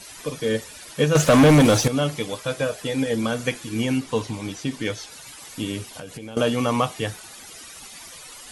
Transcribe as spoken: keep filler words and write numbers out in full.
porque es hasta meme nacional que Oaxaca tiene más de quinientos municipios y al final hay una mafia.